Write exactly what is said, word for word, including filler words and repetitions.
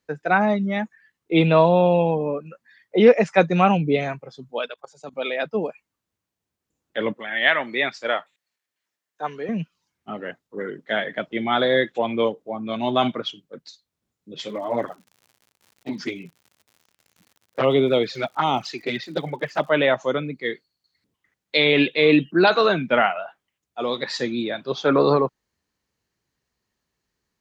extraña y no, no ellos escatimaron bien en presupuesto para esa pelea, tú ves. Que lo planearon bien, ¿será? También. Ok, porque escatimar es cuando, cuando no dan presupuesto, no se lo ahorran. En fin. Es lo que te estaba diciendo. Ah, sí, que yo siento como que esa pelea fueron de que el, el plato de entrada a lo que seguía. Entonces los dos los